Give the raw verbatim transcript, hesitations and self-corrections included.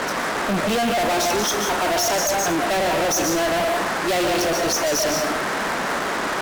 Omplien cabassos apedaçats amb cara resignada i aires de tristesa.